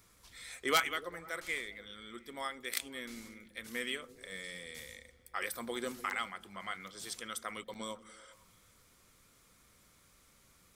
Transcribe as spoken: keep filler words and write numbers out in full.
Iba, iba a comentar que en el último gang de Jin en, en medio eh, había estado un poquito empanado Matumbamán. No sé si es que no está muy cómodo